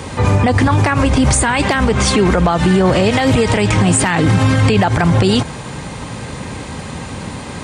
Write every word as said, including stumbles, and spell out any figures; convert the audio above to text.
នៅក្នុងកម្មវិធីផ្សាយតាមវិទ្យុរបស់ វី អូ เอ នៅរាត្រីថ្ងៃសៅរ៍ទីដប់ប្រាំពីរ